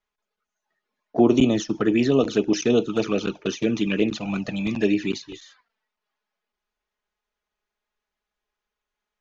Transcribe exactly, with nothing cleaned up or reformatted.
Coordina i supervisa l'execució de totes les actuacions inherents al manteniment d'edificis.